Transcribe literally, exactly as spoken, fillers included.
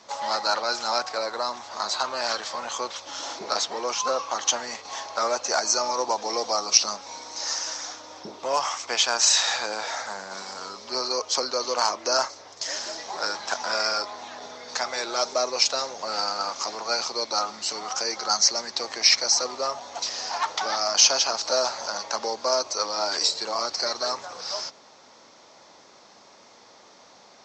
و در وزن نود کیلوگرم از همه حریفان خود دست بالا شده پرچم دولت عزیز ما رو با بالا برداشتم. ما پیش از سال دو هزار و هفده کمی علت برداشتم، قبرغه خود در مسابقه گرند اسلم توکیو شکسته بودم و شش هفته تبابت و استراحت کردم.